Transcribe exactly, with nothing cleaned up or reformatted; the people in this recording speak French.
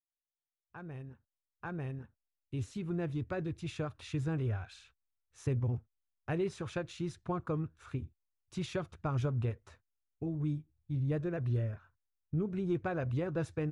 Amen. Amen. Et si vous n'aviez pas de t-shirt chez un L H, c'est bon. Allez sur chatcheese point com, free. T-shirt par Jobget. Oh oui, il y a de la bière. N'oubliez pas la bière d'Aspen.